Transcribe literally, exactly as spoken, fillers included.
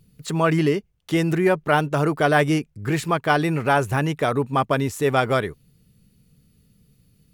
पचमढीले केन्द्रीय प्रान्तहरूका लागि ग्रीष्मकालीन राजधानीका रूपमा पनि सेवा गऱ्यो।